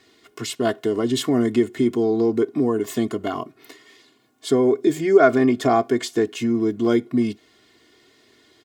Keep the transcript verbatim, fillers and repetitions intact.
perspective. I just want to give people a little bit more to think about. So if you have any topics that you would like me